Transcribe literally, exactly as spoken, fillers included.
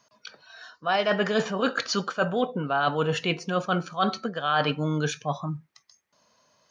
Weil der Begriff Rückzug verboten war, wurde stets nur von Frontbegradigungen gesprochen.